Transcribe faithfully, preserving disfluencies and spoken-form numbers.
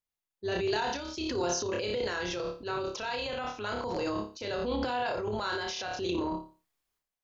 La vilaĝo situas sur ebenaĵo, laŭ traira flankovojo, ĉe la hungara-rumana ŝtatlimo.